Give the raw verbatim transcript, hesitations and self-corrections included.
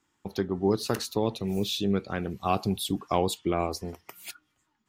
Auf der Geburtstagstorte muss sie mit einem Atemzug ausblasen.